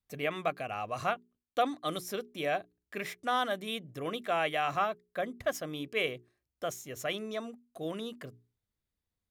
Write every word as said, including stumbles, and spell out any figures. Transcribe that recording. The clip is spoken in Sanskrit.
त्र्यम्बकरावः तम् अनुसृत्य कृष्णानदी द्रोणिकायाः कण्ठसमीपे तस्य सैन्यं कोणीकृ